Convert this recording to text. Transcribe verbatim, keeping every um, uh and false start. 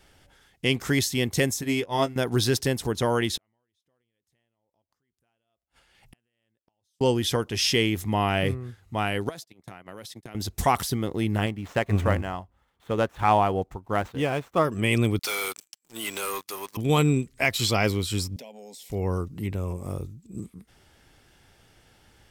increase the intensity on that resistance where it's already slowly start to shave my mm. my resting time. My resting time is approximately ninety seconds mm-hmm. right now. So that's how I will progress it. Yeah, I start mainly with the, you know, the, the one exercise which is doubles for, you know, uh,